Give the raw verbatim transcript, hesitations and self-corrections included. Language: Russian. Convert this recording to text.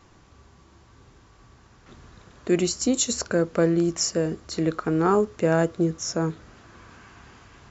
туристическая полиция телеканал пятница